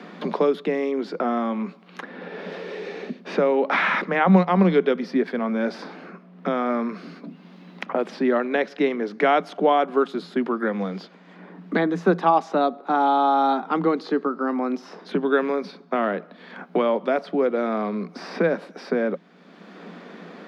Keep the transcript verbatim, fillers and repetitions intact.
some close games. Um, so, man, I'm gonna, I'm gonna go W C F N on this. Um, let's see. Our next game is God Squad versus Super Gremlins. Man, this is a toss-up. Uh, I'm going Super Gremlins. Super Gremlins? All right. Well, that's what um, Seth said.